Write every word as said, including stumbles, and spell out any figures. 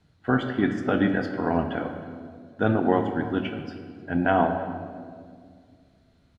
First he had studied Esperanto, then the world's religions, and now